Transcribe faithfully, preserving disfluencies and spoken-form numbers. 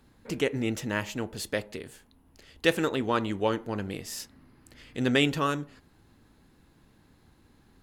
To get an international perspective. Definitely one you won't want to miss. In the meantime,